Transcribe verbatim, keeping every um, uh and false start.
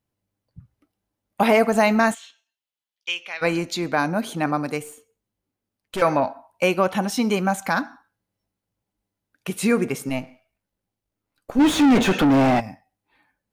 おはようございます。英会話 YouTuber のひなまむです。今日も英語を楽しんでいますか？月曜日ですね。今週ね、ちょっとね、